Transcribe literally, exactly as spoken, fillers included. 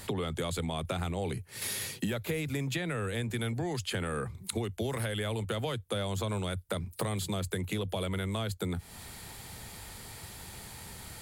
etulyöntiasemaa tähän oli. Ja Caitlyn Jenner, entinen Bruce Jenner, huippu-urheilija, olympiavoittaja, on sanonut, että transnaisten kilpaileminen naisten